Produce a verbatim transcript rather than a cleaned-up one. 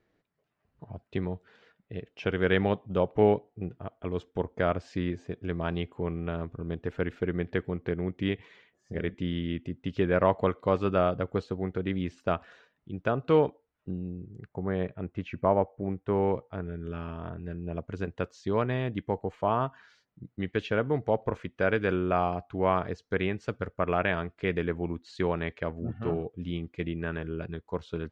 Ottimo. E ci arriveremo dopo mh, a- allo sporcarsi se- le mani con, eh, probabilmente fa riferimento ai contenuti, magari Sì. ti, ti- ti chiederò qualcosa da, da questo punto di vista. Intanto, mh, come anticipavo appunto eh, nella, nel- nella presentazione di poco fa, mi piacerebbe un po' approfittare della tua esperienza per parlare anche dell'evoluzione che ha Mhm. avuto LinkedIn nel, nel corso del